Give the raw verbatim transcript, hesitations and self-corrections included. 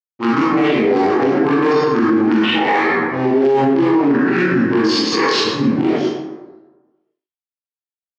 Successful.